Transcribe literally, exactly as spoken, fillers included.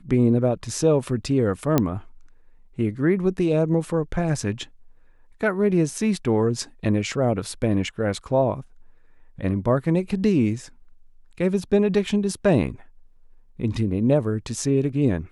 being about to sail for Tierra Firma, he agreed with the admiral for a passage, got ready his sea stores and his shroud of Spanish grass cloth, and embarking at Cadiz, gave his benediction to Spain, intending never to see it again.